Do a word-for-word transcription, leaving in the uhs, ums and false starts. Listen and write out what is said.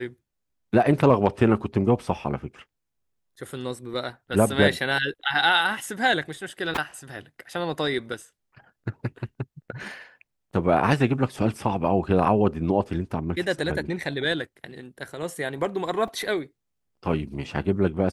طيب. لا انت لخبطتني، انا كنت مجاوب صح على فكره. شوف النصب بقى، لا بس بجد. ماشي، انا ه- ه- هحسبها لك، مش مشكلة، انا هحسبها لك عشان انا طيب بس. طب عايز اجيب لك سؤال صعب قوي كده، عوض النقط اللي انت عمال كده تلاتة تكسبها اتنين، دي. خلي بالك يعني، انت خلاص يعني برضو ما قربتش قوي. طيب مش هجيب لك بقى